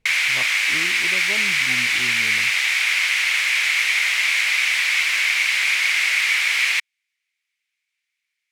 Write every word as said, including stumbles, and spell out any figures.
Rapsöl oder Sonnenblumenöl nehmen.